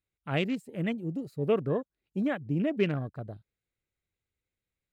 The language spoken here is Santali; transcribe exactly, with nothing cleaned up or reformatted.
ᱟᱭᱨᱤᱥ ᱮᱱᱮᱪ ᱩᱫᱩᱜ ᱥᱚᱫᱚᱨ ᱫᱚ ᱤᱧᱟᱹᱜ ᱫᱤᱱᱮ ᱵᱮᱱᱟᱣ ᱟᱠᱟᱫᱟ ᱾